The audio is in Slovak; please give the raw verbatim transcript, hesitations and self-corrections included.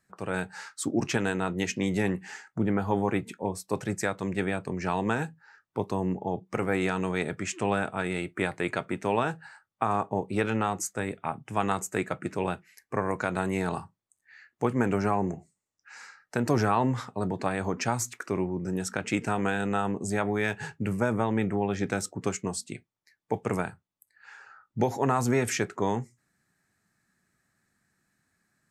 ktoré sú určené na dnešný deň. Budeme hovoriť o stotridsiatom deviatom žalme, potom o prvej Jánovej epištole a jej piatej kapitole a o jedenástej a dvanástej kapitole proroka Daniela. Poďme do žalmu. Tento žalm, alebo tá jeho časť, ktorú dneska čítame, nám zjavuje dve veľmi dôležité skutočnosti. Po prvé, Boh o nás vie všetko